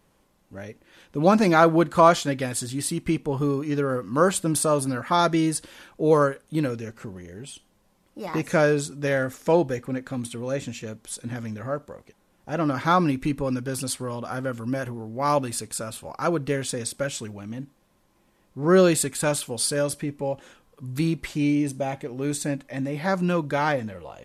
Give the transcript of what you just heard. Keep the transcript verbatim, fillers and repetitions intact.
right? The one thing I would caution against is you see people who either immerse themselves in their hobbies or, you know, their careers yes. because they're phobic when it comes to relationships and having their heart broken. I don't know how many people in the business world I've ever met who were wildly successful. I would dare say especially women. Really successful salespeople, V Ps back at Lucent, and they have no guy in their life.